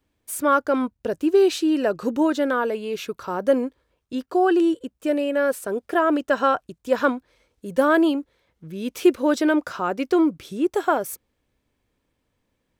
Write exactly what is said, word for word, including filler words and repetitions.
अस्माकं प्रतिवेशिलघुभोजनालयेषु खादन् इकोली इत्यनेन सङ्क्रामितः इत्यहम् इदानीं वीथिभोजनं खादितुं भीतः अस्मि।